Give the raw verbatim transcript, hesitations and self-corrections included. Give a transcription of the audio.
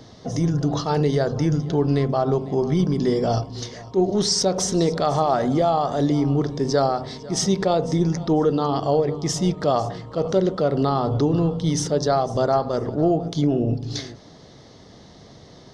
दिल दुखाने या दिल तोड़ने वालों को भी मिलेगा। तो उस शख्स ने कहा, या अली मुर्तज़ा, किसी का दिल तोड़ना और किसी का कत्ल करना दोनों की सज़ा बराबर, वो क्यों?